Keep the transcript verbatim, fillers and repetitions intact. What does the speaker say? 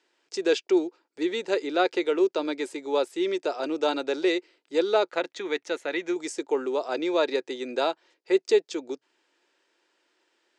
ಹೆಚ್ಚಿದಷ್ಟು ವಿವಿಧ ಇಲಾಖೆಗಳು ತಮಗೆ ಸಿಗುವ ಸೀಮಿತ ಅನುದಾನದಲ್ಲೇ ಎಲ್ಲ ಖರ್ಚು ವೆಚ್ಚ ಸರಿದೂಗಿಸಿಕೊಳ್ಳುವ ಅನಿವಾರ್ಯತೆಯಿಂದ ಹೆಚ್ಚೆಚ್ಚು ಗುತ್